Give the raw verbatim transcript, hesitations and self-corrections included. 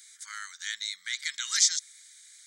Fire with Andy, making delicious